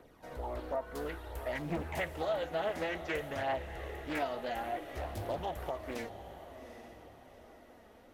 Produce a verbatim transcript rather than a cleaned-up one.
water properly. And, and plus, not mention that, you know, that Bumble Puppy